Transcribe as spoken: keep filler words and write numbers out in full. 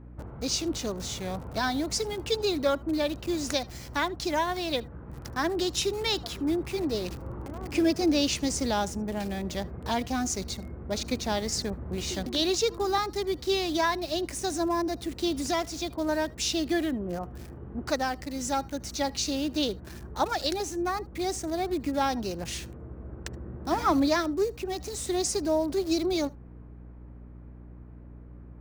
Eşim çalışıyor. Yani yoksa mümkün değil dört milyar iki yüzle hem kira verip hem geçinmek mümkün değil. Hükümetin değişmesi lazım bir an önce. Erken seçim. Başka çaresi yok bu işin. Gelecek olan tabii ki yani en kısa zamanda Türkiye'yi düzeltecek olarak bir şey görünmüyor. Bu kadar krizi atlatacak şey değil. Ama en azından piyasalara bir güven gelir. Tamam mı? Yani bu hükümetin süresi doldu, yirmi yıl